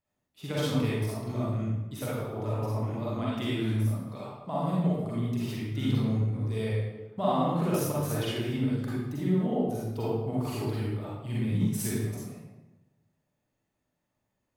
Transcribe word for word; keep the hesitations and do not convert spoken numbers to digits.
東野圭吾さんとか、うん、伊坂幸太郎さんとか、まあ、池井潤さんとか、まあ、あの辺も国民的と言っていいと思うので、まあ、あのクラスまで最終的には行くっていうのをずっと目標というか夢に据えてますね。